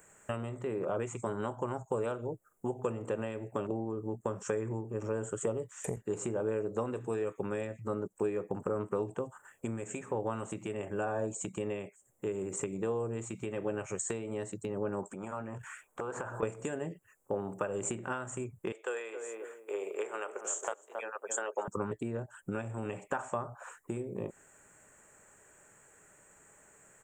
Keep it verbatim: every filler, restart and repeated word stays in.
Realmente, a veces cuando no conozco de algo, busco en internet, busco en Google, busco en Facebook, en redes sociales, Sí, es decir, a ver dónde puedo ir a comer, dónde puedo ir a comprar un producto, y me fijo, bueno, si tiene likes, si tiene eh, seguidores, si tiene buenas reseñas, si tiene buenas opiniones, todas esas cuestiones, como para decir, ah, sí, esto es, eh, es una persona, seria, una persona comprometida, no es una estafa, ¿sí?